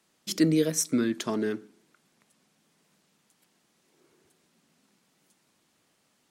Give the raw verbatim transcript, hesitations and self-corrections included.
Nicht in die Restmülltonne!